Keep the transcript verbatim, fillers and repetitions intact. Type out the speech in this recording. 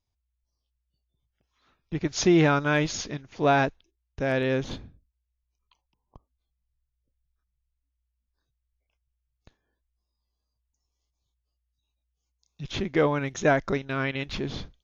You can see how nice and flat that is. It should go in exactly nine inches.